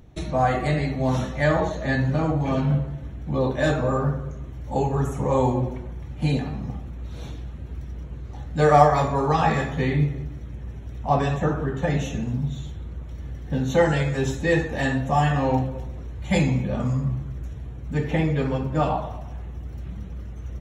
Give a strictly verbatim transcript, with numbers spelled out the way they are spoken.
by anyone else, and no one will ever overthrow him. There are a variety of interpretations concerning this fifth and final kingdom, the kingdom of God.